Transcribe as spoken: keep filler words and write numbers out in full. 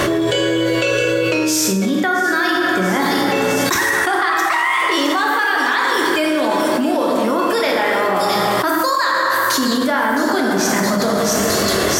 死にたくないって今さら何言ってんの。もう手遅れだよ。あ、そうだ、君があの子にしたこと